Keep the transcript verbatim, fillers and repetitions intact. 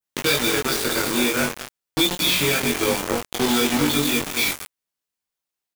riprendere questa carriera quindici anni dopo con l'aiuto di amici.